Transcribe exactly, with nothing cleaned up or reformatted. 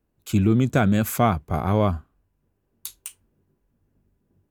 kìlómítà mẹ́fà per hour.